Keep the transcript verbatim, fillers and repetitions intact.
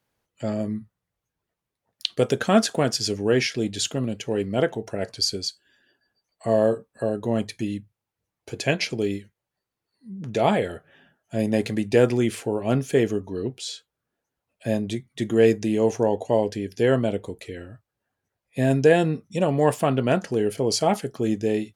Um, but the consequences of racially discriminatory medical practices are are going to be potentially dire. I mean, they can be deadly for unfavored groups and de- degrade the overall quality of their medical care. And then, you know, more fundamentally or philosophically, they